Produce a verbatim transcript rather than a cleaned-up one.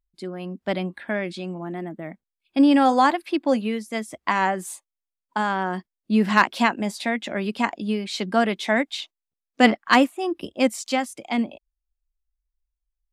doing, but encouraging one another. And, you know, a lot of people use this as uh, you ha- can't miss church, or you can't, you should go to church. But I think it's just an